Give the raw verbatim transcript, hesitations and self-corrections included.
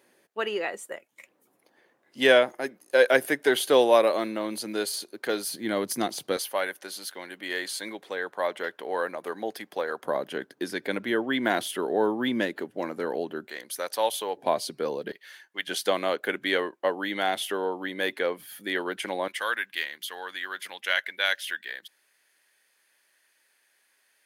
What do you guys think? Yeah, I I think there's still a lot of unknowns in this because, you know, it's not specified if this is going to be a single-player project or another multiplayer project. Is it going to be a remaster or a remake of one of their older games? That's also a possibility. We just don't know. Could it be a, a remaster or remake of the original Uncharted games or the original Jak and Daxter games?